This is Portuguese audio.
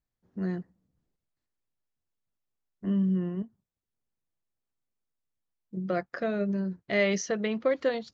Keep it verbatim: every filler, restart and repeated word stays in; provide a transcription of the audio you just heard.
É. Uhum. Bacana. É, isso é bem importante.